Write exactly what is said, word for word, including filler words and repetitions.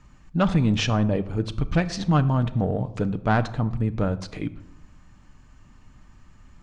Nothing in shy neighbourhoods perplexes my mind more than the bad company birds keep.